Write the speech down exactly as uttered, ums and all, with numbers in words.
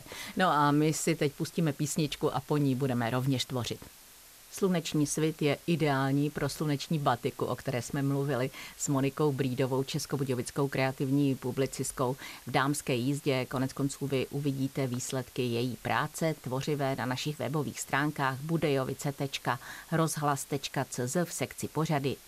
No a my si teď pustíme písničku a po ní budeme rovněž tvořit. Sluneční svit je ideální pro sluneční batiku, o které jsme mluvili s Monikou Brídovou, českobudějovickou kreativní publicistkou. V Dámské jízdě konec konců vy uvidíte výsledky její práce tvořivé na našich webových stránkách budejovice tečka rozhlas tečka cz v sekci pořady